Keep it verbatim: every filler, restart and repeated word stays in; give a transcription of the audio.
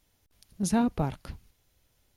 Зоопарк.